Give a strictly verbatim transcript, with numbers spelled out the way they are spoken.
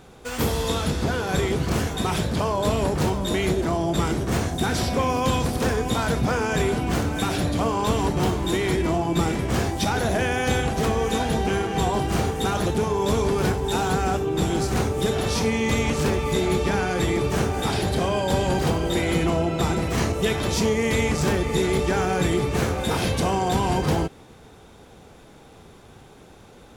چیز دیگری